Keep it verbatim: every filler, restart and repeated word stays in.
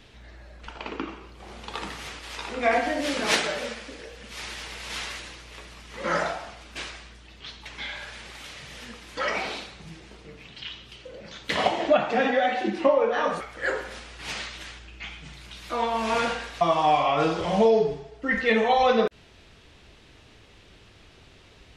应该是这样的。Why can't you actually throw it out? Oh, uh, there's a whole freaking hole in the